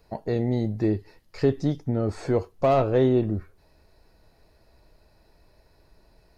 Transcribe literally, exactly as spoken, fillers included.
émis des critiques ne furent pas réélus.